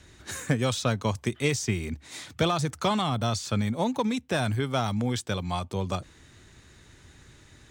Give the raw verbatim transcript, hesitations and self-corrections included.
jossain kohti esiin. Pelasit Kanadassa, niin onko mitään hyvää muistelmaa tuolta